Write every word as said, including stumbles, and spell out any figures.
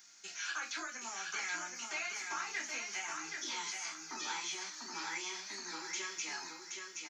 I tore them all down. They had spiders in them. Yes, Elijah, Maya, and little Jojo.